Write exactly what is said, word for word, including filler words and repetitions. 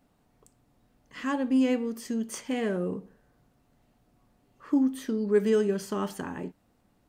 how to be able to tell who to reveal your soft side.